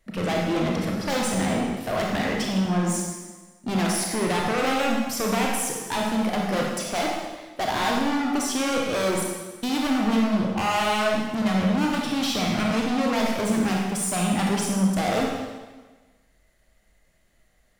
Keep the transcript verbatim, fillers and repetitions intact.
because I'd be in a different place and I felt like my routine was, you know, screwed up or whatever. So that's, I think, a good tip that I learned this year is even when you are, you know, maybe on vacation or maybe your life isn't like the same every single day,